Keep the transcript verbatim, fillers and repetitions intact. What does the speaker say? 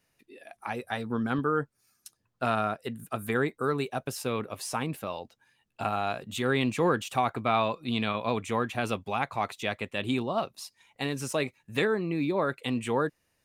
I, I remember uh, it, a very early episode of Seinfeld. Uh, Jerry and George talk about, you know, oh, George has a Blackhawks jacket that he loves. And it's just like, they're in New York and George